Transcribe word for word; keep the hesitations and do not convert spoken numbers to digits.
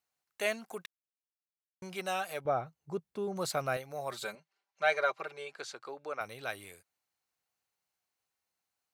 तेनकुटिया गंगिना एबा गुट्टू मोसानाय महरजों नायग्राफोरनि गोसोखौ बोनानै लायो।